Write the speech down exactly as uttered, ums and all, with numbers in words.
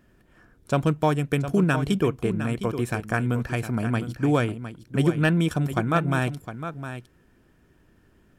จอมพลป.ยังเป็นผู้นำที่โดดเด่นในประวัติศาสตร์การเมืองไทยสมัยใหม่อีกด้วยในยุคนั้นมีคำขวัญมากมาย